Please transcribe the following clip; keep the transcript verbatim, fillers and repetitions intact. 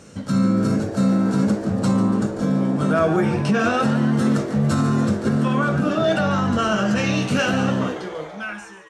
When I wake up, before I put on my makeup, I do a massive